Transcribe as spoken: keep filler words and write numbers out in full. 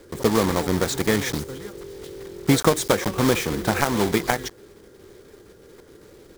of the Romanov investigation. He's got special permission to handle the actual